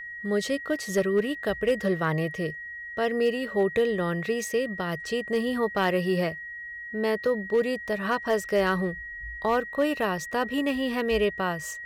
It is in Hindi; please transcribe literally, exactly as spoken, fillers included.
मुझे कुछ ज़रूरी कपड़े धुलवाने थे पर मेरी होटल लॉन्ड्री से बातचीत नहीं हो पा रही है। मैं तो बुरी तरह फँस गया हूँ और कोई रास्ता भी नहीं है मेरे पास।